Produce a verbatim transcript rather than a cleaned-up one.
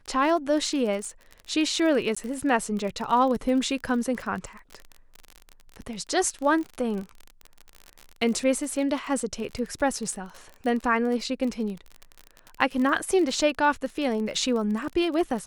Child though she is, she surely is his messenger to all with whom she comes in contact. But there's just one thing." And Teresa seemed to hesitate to express herself. Then finally she continued, "I cannot seem to shake off the feeling that she will not be with us